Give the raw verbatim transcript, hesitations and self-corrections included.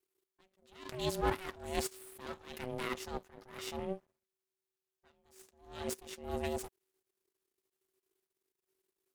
Japanese were at least felt like a natural progression from the slow-on stitch movies